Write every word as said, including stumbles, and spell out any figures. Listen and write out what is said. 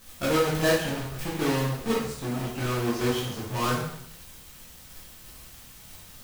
I don't attach any particular importance to these generalizations of mine.